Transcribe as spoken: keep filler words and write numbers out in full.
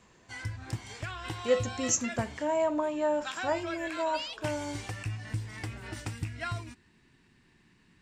Эта песня такая моя, хай малявка.